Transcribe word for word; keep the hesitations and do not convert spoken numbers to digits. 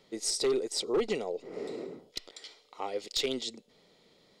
it's still it's original. I've changed